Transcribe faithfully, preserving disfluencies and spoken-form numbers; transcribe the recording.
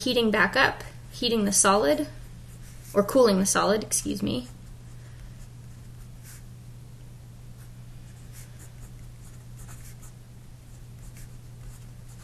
heating back up, heating the solid, or cooling the solid, excuse me.